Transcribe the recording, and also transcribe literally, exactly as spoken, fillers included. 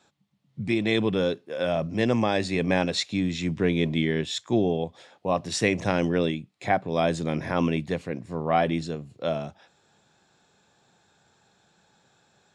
being able to uh, minimize the amount of S K Us you bring into your school, while at the same time really capitalizing on how many different varieties of uh,